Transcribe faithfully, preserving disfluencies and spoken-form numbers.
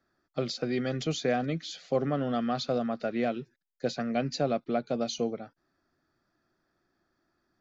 Els sediments oceànics formen una massa de material que s'enganxa a la placa de sobre.